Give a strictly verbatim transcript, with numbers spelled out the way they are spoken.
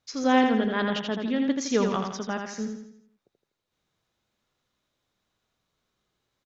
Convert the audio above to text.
zu sein und in einer stabilen Beziehung aufzuwachsen.